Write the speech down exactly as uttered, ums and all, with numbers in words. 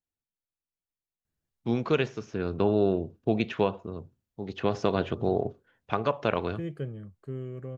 뭉클했었어요. 너무 보기 좋았어. 보기 좋았어가지고 반갑더라고요. 그니까요. 그런